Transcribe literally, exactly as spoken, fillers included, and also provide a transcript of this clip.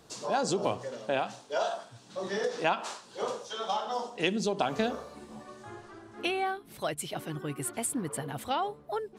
Ja, super. Ja, ja okay. Ja. Jo, schönen Tag noch. Ebenso, danke. Er freut sich auf ein ruhiges Essen mit seiner Frau und